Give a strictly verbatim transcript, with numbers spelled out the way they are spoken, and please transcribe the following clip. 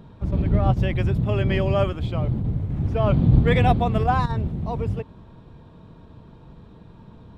It's on the grass here because it's pulling me all over the show. So rigging up on the land, obviously.